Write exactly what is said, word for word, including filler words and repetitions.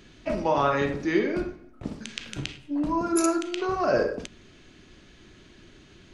Mine, dude. What a nut.